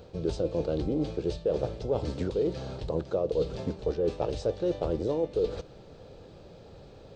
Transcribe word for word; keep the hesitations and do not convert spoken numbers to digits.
de Saint-Quentin de Mines, que j'espère va pouvoir durer dans le cadre du projet Paris Saclay, par exemple.